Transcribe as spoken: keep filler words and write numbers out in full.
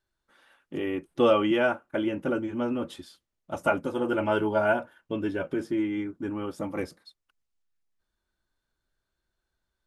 eh, todavía calienta las mismas noches, hasta altas horas de la madrugada, donde ya pues sí, de nuevo están frescas.